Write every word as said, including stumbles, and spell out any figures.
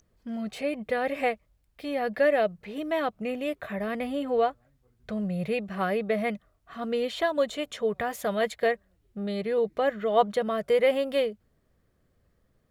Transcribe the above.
मुझे डर है कि अगर अब भी मैं अपने लिए खड़ा नहीं हुआ, तो मेरे भाई बहन हमेशा मुझे छोटा समझ कर मेरे ऊपर रौब जमाते रहेंगे।